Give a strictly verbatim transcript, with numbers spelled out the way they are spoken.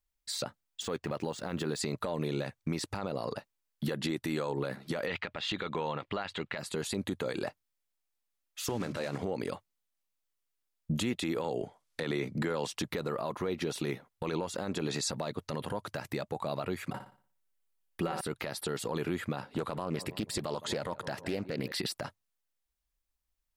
soittivat Los Angelesiin kauniille Miss Pamelalle ja G T O:lle ja ehkäpä Chicagoon Plastercastersin tytöille. Suomentajan huomio. G T O, eli Girls Together Outrageously, oli Los Angelesissa vaikuttanut rocktähtiä pokaava ryhmä. Plastercasters oli ryhmä, joka valmisti kipsivaloksia rocktähtien peniksistä.